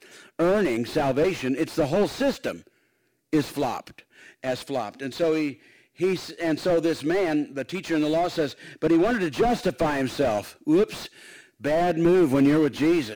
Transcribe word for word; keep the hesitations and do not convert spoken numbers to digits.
earning salvation. It's the whole system is flopped, as flopped. And so he, he, and so this man, the teacher in the law says, but he wanted to justify himself. Whoops, bad move when you're with Jesus.